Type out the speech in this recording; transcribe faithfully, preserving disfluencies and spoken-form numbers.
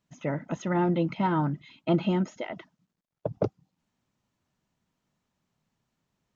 a surrounding town, and Hampstead.